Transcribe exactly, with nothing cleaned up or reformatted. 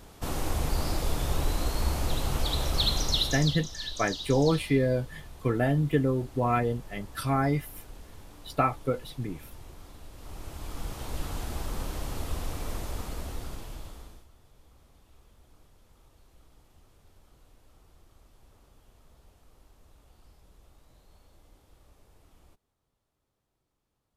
Presented by Joshua Colangelo Bryan and Clive Stafford Smith.